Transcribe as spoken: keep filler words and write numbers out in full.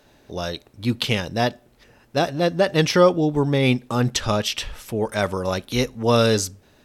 Like, you can't. That that that, that intro will remain untouched forever. Like, it was